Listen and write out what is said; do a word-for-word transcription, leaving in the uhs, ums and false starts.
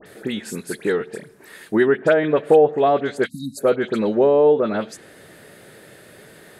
peace and security. We retain the fourth largest defense budget in the world and have